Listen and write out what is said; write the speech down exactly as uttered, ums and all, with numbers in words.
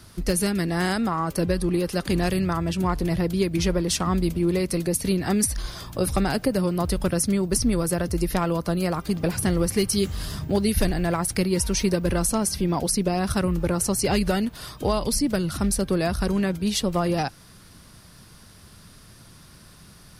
تزامن مع تبادل إطلاق نار مع مجموعة إرهابية بجبل الشعامبي بولاية القصرين أمس، وفق ما أكده الناطق الرسمي باسم وزارة الدفاع الوطنية العقيد بالحسن الوسليتي، مضيفا أن العسكري استشهد بالرصاص فيما أصيب آخر بالرصاص أيضا، وأصيب الخمسة الآخرون بشظايا.